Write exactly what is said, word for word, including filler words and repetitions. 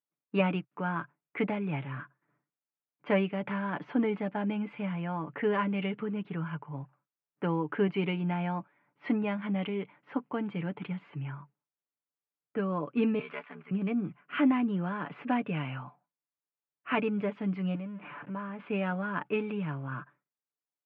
야립과 그달랴라. 저희가 다 손을 잡아 맹세하여 그 아내를 보내기로 하고 또 그 죄를 인하여 순양 하나를 속건제로 드렸으며 또 인멜 자손 중에는 하나니와 스바디아요. 하림 자손 중에는 마아세야와 엘리야와